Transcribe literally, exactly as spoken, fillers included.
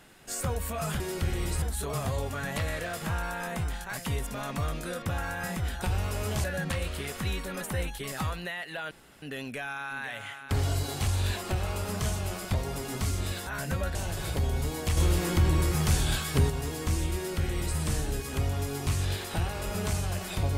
so far. So I hold my head up high, I kiss my mom goodbye. Oh, should I make it? Please don't mistake it, I'm that London guy. Oh, oh, oh, I know I got oh, oh, oh, you used to know I'm not home.